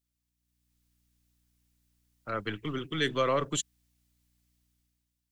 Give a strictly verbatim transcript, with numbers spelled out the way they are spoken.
हाँ बिल्कुल बिल्कुल, एक बार और कुछ